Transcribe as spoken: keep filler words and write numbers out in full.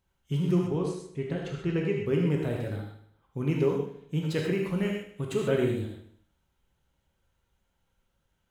ᱤᱧ ᱫᱚ ᱵᱚᱥ ᱮᱴᱟᱜ ᱪᱷᱩᱴᱤ ᱞᱟᱹᱜᱤᱫ ᱵᱟᱹᱧ ᱢᱮᱛᱟᱭ ᱠᱟᱱᱟ ᱾ ᱩᱱᱤ ᱫᱚ ᱤᱧ ᱪᱟᱹᱠᱨᱤ ᱠᱷᱚᱱᱮ ᱚᱪᱚᱜ ᱫᱟᱲᱮᱭᱟᱹᱧᱟ ᱾